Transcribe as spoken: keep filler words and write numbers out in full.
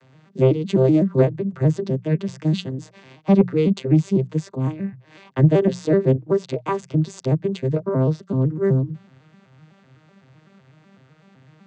Lady Julia, who had been present at their discussions, had agreed to receive the squire, and then a servant was to ask him to step into the Earl's own room.